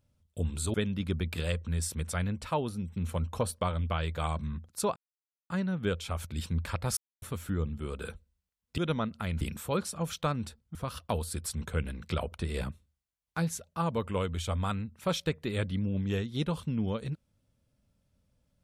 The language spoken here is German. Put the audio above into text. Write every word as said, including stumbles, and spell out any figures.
umso wendige Begräbnis mit seinen Tausenden von kostbaren Beigaben zu einer wirtschaftlichen Katastrophe führen würde. Die würde man einen Volksaufstand einfach aussitzen können, glaubte er. Als abergläubischer Mann versteckte er die Mumie jedoch nur in